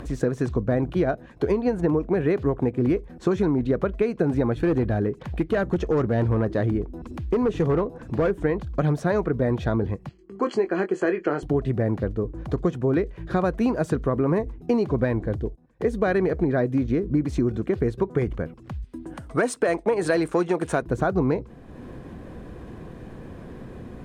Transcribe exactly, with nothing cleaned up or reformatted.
ऐसी सर्विसेज को बैन किया तो इंडियंस ने मुल्क में रेप रोकने के लिए सोशल मीडिया पर कई तंजिया मशवरे दे डाले कि क्या कुछ और बैन होना चाहिए। इनमें शोहरों, बॉयफ्रेंड्स और हमसायों पर बैन शामिल हैं। कुछ ने कहा कि सारी ट्रांसपोर्ट ही बैन कर दो, तो कुछ बोले खवातीन असल प्रॉब्लम है, इन्हीं को बैन कर दो। इस बारे में अपनी राय दीजिए बीबीसी उर्दू के फेसबुक पेज पर। वेस्ट बैंक में इजरायली फौजियों के साथ तसादुम में